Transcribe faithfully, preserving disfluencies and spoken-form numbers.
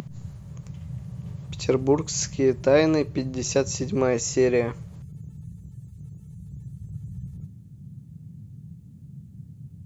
петербургские тайны пятьдесят седьмая серия.